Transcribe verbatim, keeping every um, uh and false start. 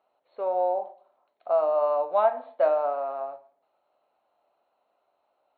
so uh once the